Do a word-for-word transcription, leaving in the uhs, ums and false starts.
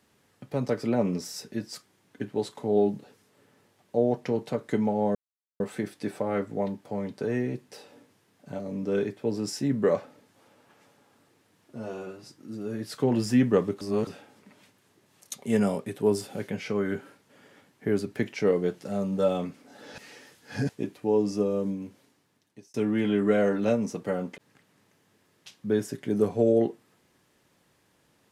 Pentax lens. It's it was called Auto Takumar fifty-five one point eight, and uh, it was a zebra. Uh, it's called a zebra because uh, you know, it was, I can show you, here's a picture of it, and um, it was um, it's a really rare lens apparently. Basically the whole